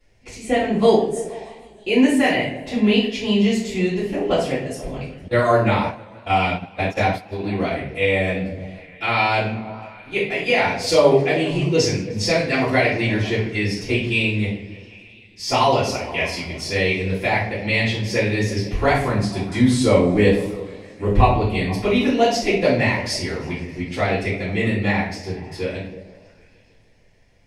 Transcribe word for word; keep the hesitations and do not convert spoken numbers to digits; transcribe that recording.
sixty-seven votes in the Senate to make changes to the filibuster at this point. There are not. Uh, that's absolutely right. And um, yeah, yeah, so, I mean, he, listen, Senate Democratic leadership is taking solace, I guess you could say, in the fact that Manchin said it is his preference to do so with Republicans. But even let's take the max here. We, we try to take the min and max to, to